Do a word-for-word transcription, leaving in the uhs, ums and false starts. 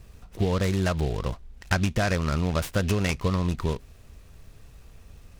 Cuore il lavoro. Avvitare una nuova stagione economico